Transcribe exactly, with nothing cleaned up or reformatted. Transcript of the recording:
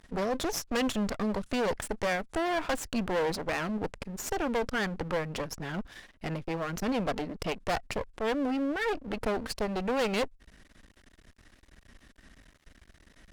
Well, just mention to Uncle Felix that there are four husky boys around with considerable time to burn just now, and if he wants anybody to take that trip for him, we might be coaxed into doing it."